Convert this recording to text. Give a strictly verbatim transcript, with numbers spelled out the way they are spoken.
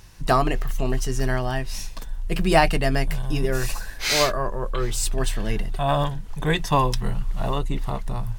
dominant performances in our lives? It could be academic, um, either, or, or, or, or sports related. Um, grade twelve, bro. I low-key popped off.